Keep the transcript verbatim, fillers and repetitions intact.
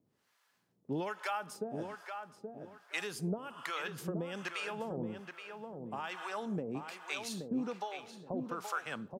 The Lord God said, Lord God said, it is not good for man to be alone. I will make a suitable helper for him.